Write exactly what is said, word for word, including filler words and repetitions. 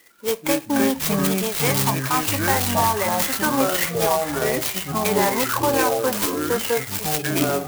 Les techniques utilisées sont principalement la phytométrie en flux et la micro-lymphocytotoxicité.